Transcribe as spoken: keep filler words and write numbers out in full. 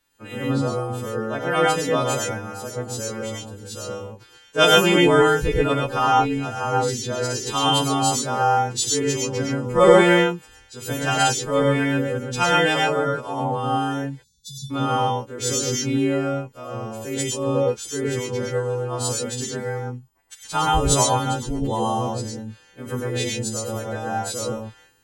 It was on for like around ten bucks right now, like I said or something. So definitely worth picking up a copy. I highly suggest it. Tom's an awesome guy. The Spiritual Journey Program. It's a fantastic program. They have an entire network online. Uh, their social media, uh, Facebook, Spiritual Journal, and also Instagram. Tom posts all kinds of cool blogs and information and stuff like that. So